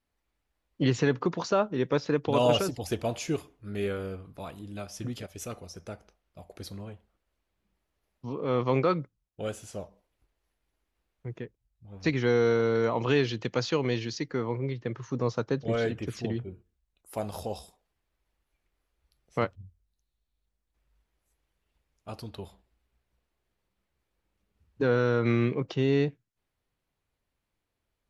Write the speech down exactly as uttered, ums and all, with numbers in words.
Il est célèbre que pour ça? Il est pas célèbre pour autre Non, c'est chose? pour ses peintures, mais euh, bah, il a, c'est lui qui a Ok. fait ça, quoi, cet acte, d'avoir coupé son oreille. V- euh, Van Gogh? Ouais, c'est ça. Ok. Tu sais Bravo. que je, en vrai, j'étais pas sûr, mais je sais que Van Gogh il était un peu fou dans sa tête. Je me suis Ouais, il dit était peut-être c'est fou un lui. peu. Fan Gogh. C'est Ouais. à ton tour. Euh, ok.